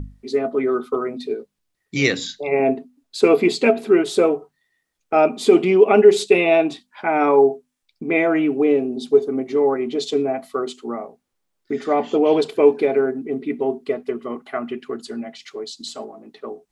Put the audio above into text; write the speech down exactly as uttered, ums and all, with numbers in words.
example you're referring to. Yes. And so if you step through, so um, so do you understand how Mary wins with a majority just in that first row? We drop the lowest vote getter and people get their vote counted towards their next choice and so on until